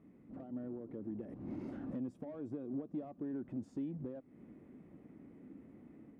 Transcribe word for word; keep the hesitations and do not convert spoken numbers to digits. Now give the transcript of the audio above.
primary work every day. And as far as the, what the operator can see, they have